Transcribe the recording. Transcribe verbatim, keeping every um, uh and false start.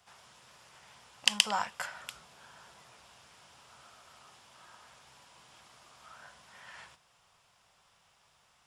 in black.